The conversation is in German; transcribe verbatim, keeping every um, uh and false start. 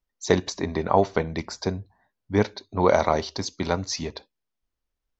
Selbst in den aufwendigsten wird nur Erreichtes bilanziert.